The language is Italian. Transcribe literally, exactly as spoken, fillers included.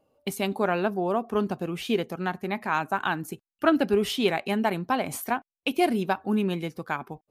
e sei ancora al lavoro, pronta per uscire e tornartene a casa, anzi, pronta per uscire e andare in palestra, e ti arriva un'email del tuo capo.